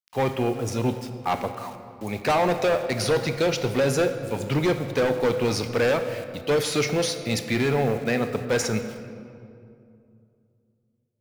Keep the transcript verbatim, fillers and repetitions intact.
който е за Рут. А пък уникалната екзотика ще влезе в другия коктейл, който е за Прея, и той всъщност е инспириран от нейната песен